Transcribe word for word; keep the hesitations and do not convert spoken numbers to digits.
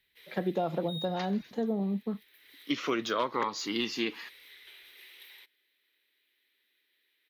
Capita frequentemente comunque. Il fuorigioco, sì, sì.